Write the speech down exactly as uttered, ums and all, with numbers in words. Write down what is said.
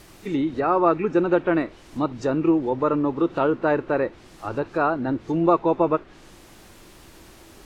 ಇಲ್ಲಿ ಯಾವಾಗ್ಲೂ ಜನದಟ್ಟಣೆ ಮತ್ ಜನರು ಒಬ್ಬರನ್ನೊಬ್ರು ತಳ್ತಾ ಇರ್ತಾರೆ. ಅದಕ್ಕ ನಂಗೆ ತುಂಬಾ ಕೋಪ ಬರ್